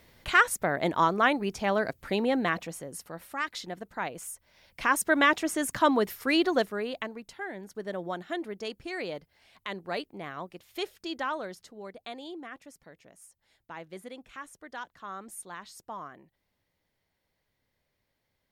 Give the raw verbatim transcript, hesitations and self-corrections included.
Casper, an online retailer of premium mattresses for a fraction of the price. Casper mattresses come with free delivery and returns within a one hundred day period. And right now, get fifty dollars toward any mattress purchase by visiting casper dot com slash spawn.